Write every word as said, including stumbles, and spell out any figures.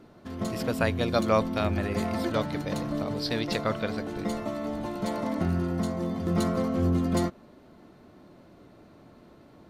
इसका साइकिल का ब्लॉग था मेरे इस ब्लॉग के पहले, तो आप उसे भी चेकआउट कर सकते हैं।